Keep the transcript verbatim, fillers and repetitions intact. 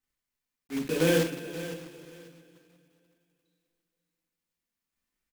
من ثلاثة